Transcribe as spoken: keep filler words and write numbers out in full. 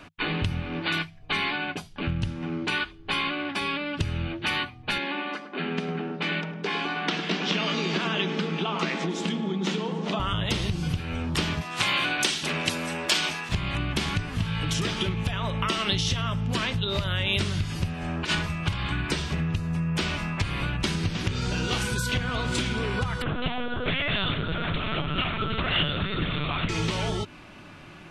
A sharp white line. I lost this girl to a rock and roll.